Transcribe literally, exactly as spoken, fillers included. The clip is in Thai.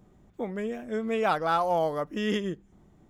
ผมไม่ไม่อยากลาออกอะพี่